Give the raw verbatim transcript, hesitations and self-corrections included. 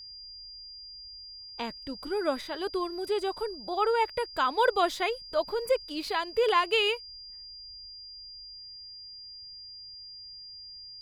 এক টুকরো রসালো তরমুজে যখন বড় একটা কামড় বসাই তখন যে কি শান্তি লাগে!